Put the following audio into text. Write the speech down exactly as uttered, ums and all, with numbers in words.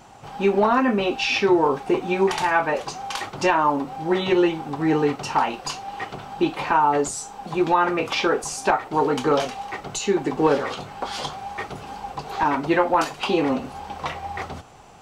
You want to make sure that you have it down really, really tight, because you want to make sure it's stuck really good to the glitter. Um, you don't want it peeling.